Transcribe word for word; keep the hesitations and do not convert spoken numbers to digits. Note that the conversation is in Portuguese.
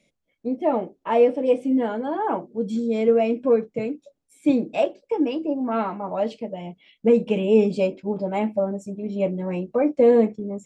Então, aí eu falei assim, não, não, não, não, o dinheiro é importante, sim. É que também tem uma, uma lógica da, da igreja e tudo, né? Falando assim que o dinheiro não é importante, né?